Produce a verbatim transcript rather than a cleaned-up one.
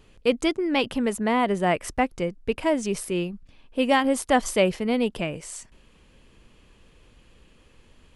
It didn't make him as mad as I expected because, you see, he got his stuff safe in any case.